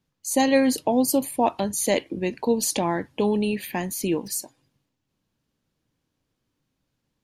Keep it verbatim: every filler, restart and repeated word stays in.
Sellers also fought on set with co-star Tony Franciosa.